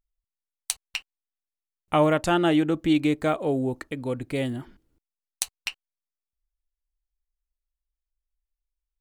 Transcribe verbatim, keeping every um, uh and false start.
Aora Tana yudo pige ka owuok e God Kenya.